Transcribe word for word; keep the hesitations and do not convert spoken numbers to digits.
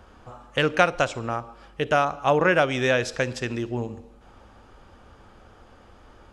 elkartasuna eta aurrera bidea eskaintzen digun.